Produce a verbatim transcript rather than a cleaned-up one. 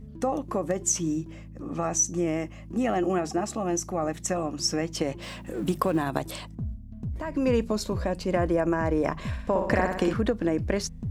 toľko vecí vlastne nie len u nás na Slovensku, ale v celom svete vykonávať. Tak, milí poslucháči Rádia Mária, po krátkej hudobnej prestávke